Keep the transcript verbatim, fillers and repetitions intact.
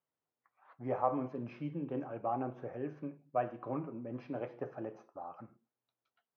Wir haben uns entschieden, den Albanern zu helfen, weil die Grund- und Menschenrechte verletzt waren.